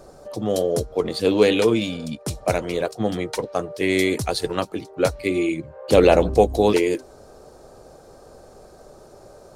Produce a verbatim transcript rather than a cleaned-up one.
como con ese duelo y, y para mí era como muy importante hacer una película que, que hablara un poco de